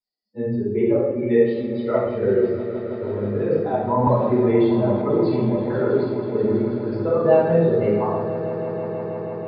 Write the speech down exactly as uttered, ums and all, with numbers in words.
into beta-pleated sheet structures. So when this abnormal accumulation of protein occurs, it leads to cell damage and apoptosis.